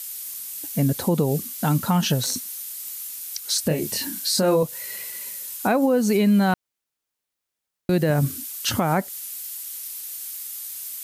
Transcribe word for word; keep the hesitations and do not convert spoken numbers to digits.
in a total unconscious state. So I was in a good uh, track